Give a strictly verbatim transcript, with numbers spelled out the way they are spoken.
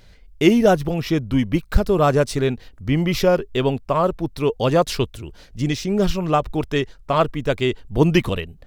এই রাজবংশের দুই বিখ্যাত রাজা ছিলেন বিম্বিসার এবং তাঁর পুত্র অজাতশত্রু, যিনি সিংহাসন লাভ করতে তাঁর পিতাকে বন্দী করেন।